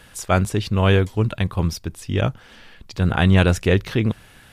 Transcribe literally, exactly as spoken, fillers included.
zwanzig neue Grundeinkommensbezieher, die dann ein Jahr das Geld kriegen.